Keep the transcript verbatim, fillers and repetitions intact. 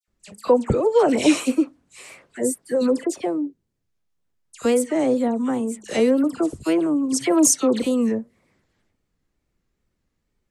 Comprou, vou, né. Mas eu nunca tinha Pois é, jamais. Aí eu nunca fui, não tinha uma sobrinho.